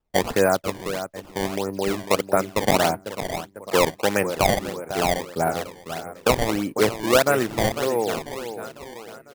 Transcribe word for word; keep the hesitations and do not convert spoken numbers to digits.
Este dato, este dato es muy, muy importante para poder comentarlo, claro, claro. Y estoy analizando